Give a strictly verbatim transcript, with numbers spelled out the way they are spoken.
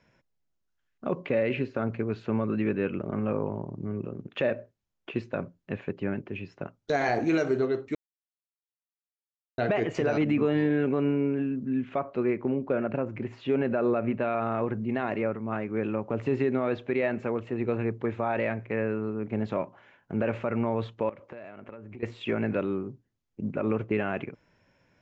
Ok, ci sta anche questo modo di vederlo, non lo- non lo- cioè, ci sta, effettivamente ci sta. Cioè, io la vedo che più che Beh, se ti la vedi con danno. il, con il fatto che comunque è una trasgressione dalla vita ordinaria ormai quello, qualsiasi nuova esperienza, qualsiasi cosa che puoi fare, anche, che ne so, andare a fare un nuovo sport, è una trasgressione dal- dall'ordinario.